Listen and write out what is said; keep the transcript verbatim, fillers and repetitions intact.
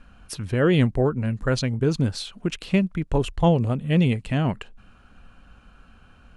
It's very important and pressing business, which can't be postponed on any account.